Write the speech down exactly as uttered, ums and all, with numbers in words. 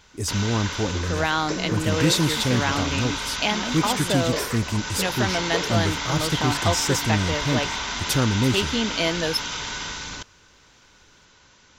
is more important than around and when conditions change without notice. And quick also, strategic thinking is you know, crucial. From a mental and, and emotional health perspective, like determination. Taking in those